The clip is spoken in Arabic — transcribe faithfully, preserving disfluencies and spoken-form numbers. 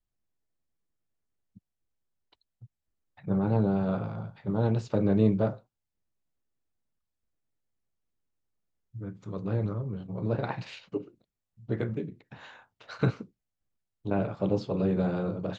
احنا معانا احنا معانا ناس فنانين بقى. بجد والله انا مش والله عارف. بجد. لا خلاص والله ده بقى